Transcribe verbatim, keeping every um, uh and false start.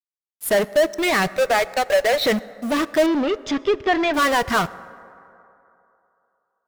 Circus में Acrobat का प्रदर्शन वाकई में चकित करने वाला था।